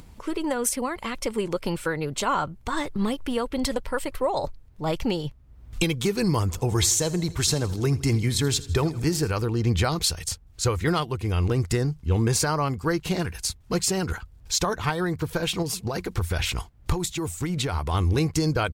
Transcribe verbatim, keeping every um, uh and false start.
including those who aren't actively looking for a new job, but might be open to the perfect role, like me. In a given month, over seventy percent of LinkedIn users don't visit other leading job sites. So if you're not looking on LinkedIn, you'll miss out on great candidates like Sandra. Start hiring professionals like a professional. Post your free job on linkedin dot